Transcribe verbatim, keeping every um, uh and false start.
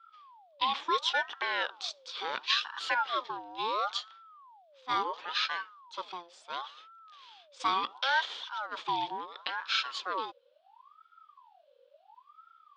If we can't get touch some people need foundation to feel safe. So if you're feeling anxious or